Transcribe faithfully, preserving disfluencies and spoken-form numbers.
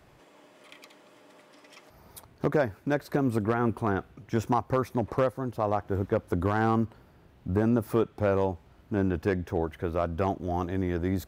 Okay, next comes the ground clamp. Just my personal preference, I like to hook up the ground, then the foot pedal, then the TIG torch, because I don't want any of these